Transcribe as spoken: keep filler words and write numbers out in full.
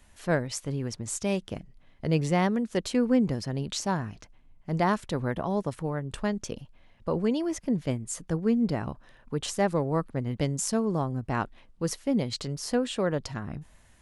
first that he was mistaken, and examined the two windows on each side, and afterward all the four and twenty. But when he was convinced that the window, which several workmen had been so long about, was finished in so short a time,